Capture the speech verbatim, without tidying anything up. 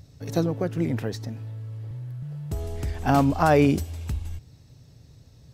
It has been quite really interesting. Um, I